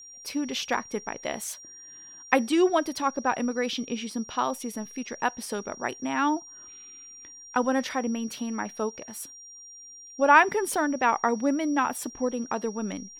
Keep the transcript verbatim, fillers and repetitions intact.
too distracted by this. I do want to talk about immigration issues and policies in a future episode, but right now, I want to try to maintain my focus. What I'm concerned about are women not supporting other women.